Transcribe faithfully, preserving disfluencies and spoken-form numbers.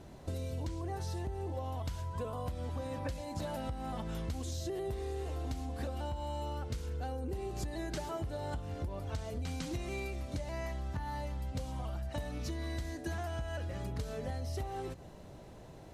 无论是我都会陪着，无时无刻让你知道的，我爱你，你也爱我，很值得两个人相